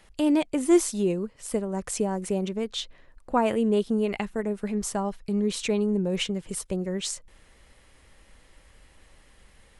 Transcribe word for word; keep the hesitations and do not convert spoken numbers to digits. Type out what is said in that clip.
"Anna, is this you?" said Alexey Alexandrovitch, quietly making an effort over himself and restraining the motion of his fingers.